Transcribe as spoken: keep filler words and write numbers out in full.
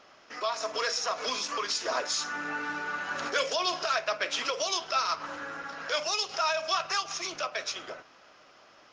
passa por esses abusos policiais. Eu vou lutar, Itapetinga, eu vou lutar. Eu vou lutar, eu vou até o fim, Itapetinga.